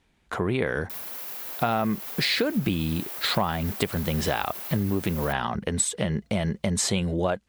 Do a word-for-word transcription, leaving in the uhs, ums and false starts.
career um, should be trying different things out and moving around and and and and seeing what